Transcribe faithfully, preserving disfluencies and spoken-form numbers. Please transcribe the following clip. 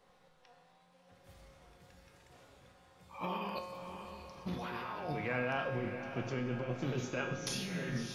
Wow. We got it out we, between the both of us. That was huge.